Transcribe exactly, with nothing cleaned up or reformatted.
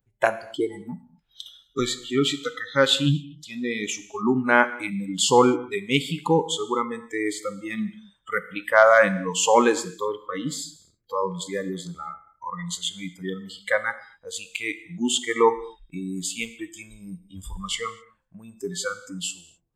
que tanto quieren, ¿no? Pues Hiroshi Takahashi tiene su columna en El Sol de México, seguramente es también replicada en los soles de todo el país, todos los diarios de la Organización Editorial Mexicana, así que búsquelo, eh, siempre tiene información muy interesante en su,